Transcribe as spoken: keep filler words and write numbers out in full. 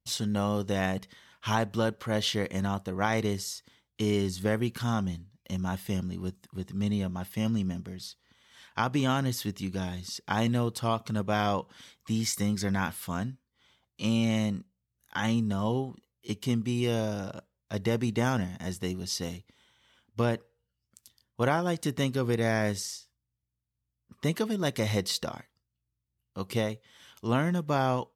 Also know that high blood pressure and arthritis is very common in my family with, with many of my family members. I'll be honest with you guys. I know talking about these things are not fun. And I know it can be a, a Debbie Downer, as they would say. But what I like to think of it as, think of it like a head start. Okay? Learn about